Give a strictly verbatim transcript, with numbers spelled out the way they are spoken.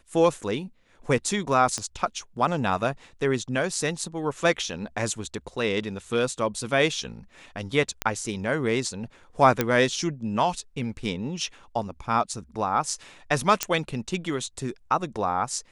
Fourthly, where two glasses touch one another, there is no sensible reflection, as was declared in the first observation, and yet I see no reason why the rays should not impinge on the parts of the glass, as much when contiguous to other glass